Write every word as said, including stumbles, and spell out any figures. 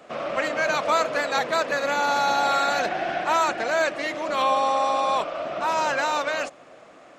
Primera parte en la Catedral. Athletic uno. Alavés